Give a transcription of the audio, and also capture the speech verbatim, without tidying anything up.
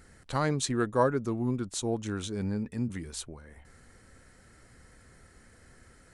At times he regarded the wounded soldiers in an envious way.